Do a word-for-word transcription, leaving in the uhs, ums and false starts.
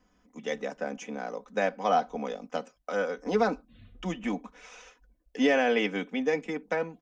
úgy egyáltalán csinálok, de halál komolyan. Tehát uh, nyilván tudjuk, jelenlévők mindenképpen,